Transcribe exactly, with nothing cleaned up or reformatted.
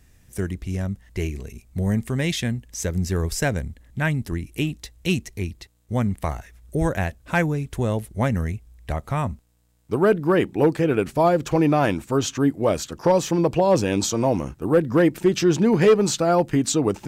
thirty p m daily. More information, seven oh seven, nine three eight, eight eight one five or at highway twelve winery dot com. The Red Grape, located at five twenty-nine First Street West, across from the Plaza in Sonoma. The Red Grape features New Haven-style pizza with